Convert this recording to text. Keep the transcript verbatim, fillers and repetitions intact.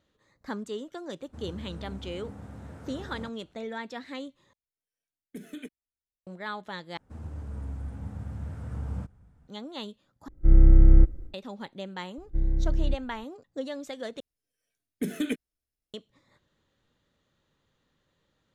Thậm chí có người tiết kiệm hàng trăm triệu. Phía Hội Nông nghiệp Tây Loa cho hay, trồng rau và gạo ngắn ngày để thu hoạch đem bán. Sau khi đem bán, người dân sẽ gửi tiền